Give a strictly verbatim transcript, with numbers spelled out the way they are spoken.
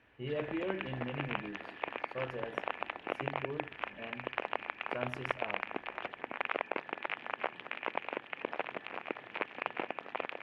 He appeared in many movies, such as Sintur and Chances Are.